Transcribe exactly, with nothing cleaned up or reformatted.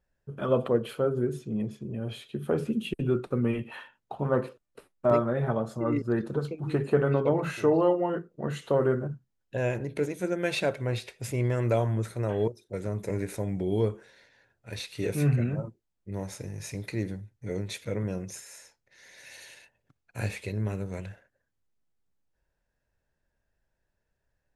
Ela pode fazer sim, assim, acho que faz sentido também Nem, conectar, né, em relação às isso, nem letras, pra porque fazer querendo ou não, mashup, um show é uma, uma história, né? é, nem pra nem fazer mashup, mas tipo assim, emendar uma música na outra, fazer uma transição boa. Acho que ia ficar. Uhum. Nossa, ia ser incrível. Eu não espero menos. Ai, fiquei animado agora.